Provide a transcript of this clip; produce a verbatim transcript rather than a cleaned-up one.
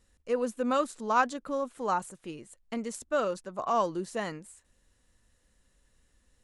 It was the most logical of philosophies, and disposed of all loose ends.